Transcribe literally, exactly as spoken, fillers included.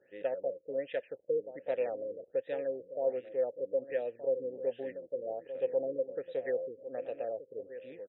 Za czas pojęcia przez polski parlament specjalne uchwały, która potępia zbrodnie ludobójstwa dokonane przez Sowietów na Tatarach Krymskich,